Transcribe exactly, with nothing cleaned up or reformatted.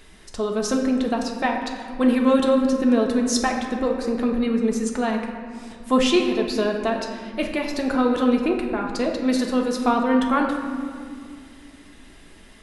Tulliver something to that effect when he rode over to the mill to inspect the books in company with Missus Glegg, for she had observed that, if Guest and Co would only think about it, Mister Tulliver's father and grandfather